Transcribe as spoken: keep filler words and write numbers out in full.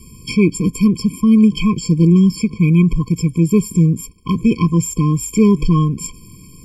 Troops attempt to finally capture the last Ukrainian pocket of resistance at the Azovstal steel plant.